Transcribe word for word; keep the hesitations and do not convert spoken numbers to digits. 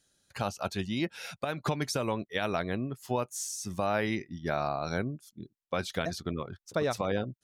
Podcast Atelier beim Comic-Salon Erlangen vor zwei Jahren, weiß ich gar nicht so genau, zwei, vor zwei Jahren.